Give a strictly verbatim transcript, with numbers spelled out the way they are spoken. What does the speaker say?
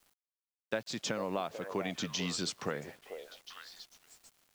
That's eternal life according to Jesus' prayer.